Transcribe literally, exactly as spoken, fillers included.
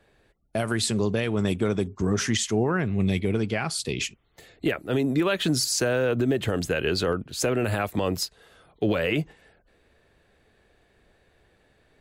every single day when they go to the grocery store and when they go to the gas station. Yeah. I mean, the elections, uh, the midterms, that is, are seven and a half months away.